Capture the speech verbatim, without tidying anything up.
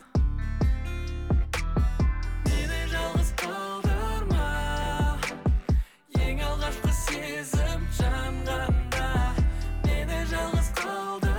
Meni жалғыз қалдырма, ең алғашқы сезім жанғанда. Мені жалғыз қалдырма.